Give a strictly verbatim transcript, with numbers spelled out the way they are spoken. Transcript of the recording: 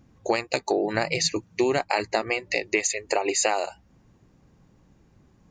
cuenta con una estructura altamente descentralizada.